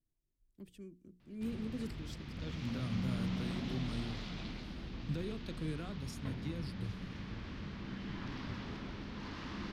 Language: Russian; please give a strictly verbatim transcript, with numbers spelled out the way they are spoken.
В общем, не, не будет лишним, скажем. Да, да, это, я думаю, дает такую радость, надежду.